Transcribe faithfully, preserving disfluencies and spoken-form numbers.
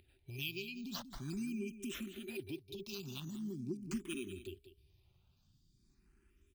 নাগাল্যান্ডের ফোনি নৃত্যশিল্পীরা দেখতে লাবণ্য মুগ্ধ করে নিত।